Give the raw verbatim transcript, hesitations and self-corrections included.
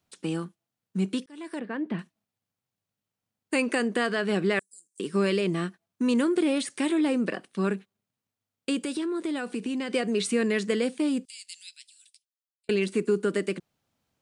Veo. Me pica la garganta. Encantada de hablar contigo, Elena. Mi nombre es Caroline Bradford y te llamo de la oficina de admisiones del F I T de Nueva York, el Instituto de Tecnología.